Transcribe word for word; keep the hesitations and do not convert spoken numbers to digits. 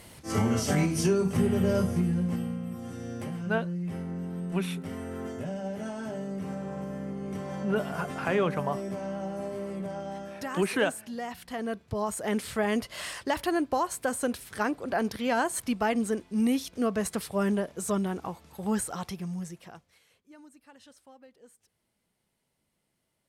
那不是，那还还有什么？不是 Das ist Lieutenant Boss and Friend. Lieutenant Boss, das sind Frank und Andreas. Die beiden sind nicht nur beste Freunde, sondern auch großartige Musiker. Ihr musikalisches Vorbild ist